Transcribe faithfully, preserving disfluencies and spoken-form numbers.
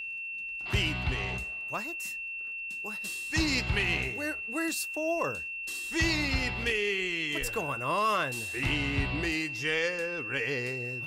Feed me. What? What? Feed me. Where? Where's four? Feed me. What's going on? Feed me, Jared.